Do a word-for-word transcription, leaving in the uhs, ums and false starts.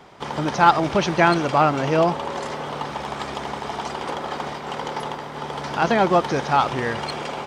from the top, and we'll push them down to the bottom of the hill. I think I'll go up to the top here.